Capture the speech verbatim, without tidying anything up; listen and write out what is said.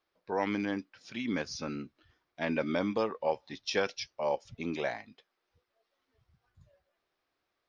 prominent Freemason and a member of the Church of England.